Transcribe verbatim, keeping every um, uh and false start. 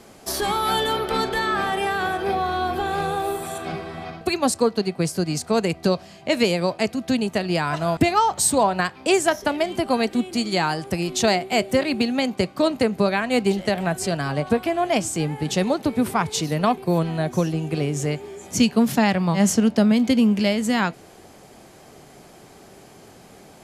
Solo un po' d'aria nuova. Primo ascolto di questo disco ho detto è vero, è tutto in italiano, però suona esattamente come tutti gli altri, cioè è terribilmente contemporaneo ed internazionale, perché non è semplice, è molto più facile, no? con, con l'inglese. Sì, confermo, è assolutamente l'inglese ha